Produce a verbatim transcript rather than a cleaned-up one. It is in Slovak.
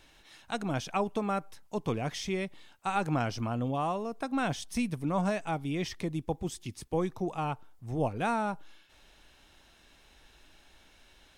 Ak máš automat, o to ľahšie, a ak máš manuál, tak máš cit v nohe a vieš, kedy popustiť spojku a voilà!